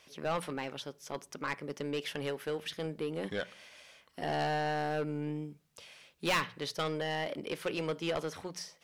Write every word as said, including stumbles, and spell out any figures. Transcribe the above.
Weet je wel, voor mij was dat altijd te maken met een mix van heel veel verschillende dingen. Ja, um, ja dus dan uh, voor iemand die altijd goed